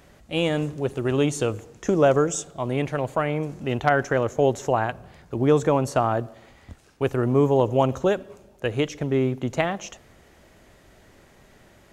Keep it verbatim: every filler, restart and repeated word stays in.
And with the release of two levers on the internal frame, the entire trailer folds flat, the wheels go inside. With the removal of one clip, the hitch can be detached.